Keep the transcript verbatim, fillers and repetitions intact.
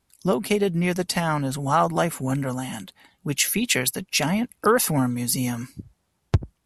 Located near the town is Wildlife Wonderland, which features the Giant Earthworm Museum.